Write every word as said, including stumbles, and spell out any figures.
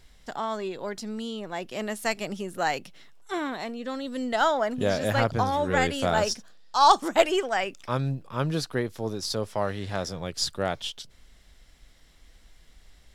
to Ollie or to me, like in a second he's like, mm, and you don't even know, and he's yeah, just like already really like already like. I'm I'm just grateful that so far he hasn't like scratched